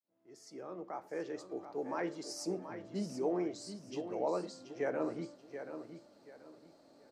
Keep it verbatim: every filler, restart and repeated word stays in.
Esse ano o café já exportou mais de cinco bilhões de dólares, gerando riqueza.